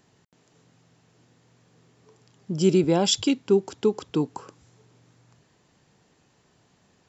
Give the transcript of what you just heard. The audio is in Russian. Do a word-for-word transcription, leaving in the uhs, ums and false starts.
деревяшки тук тук тук